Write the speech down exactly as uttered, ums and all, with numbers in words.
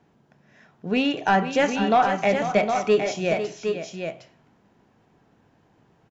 We are just not at that stage yet.